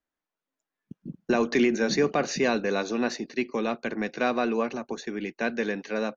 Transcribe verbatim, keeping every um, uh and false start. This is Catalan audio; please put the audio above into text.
La utilització parcial de la zona citrícola permetrà avaluar la possibilitat de l'entrada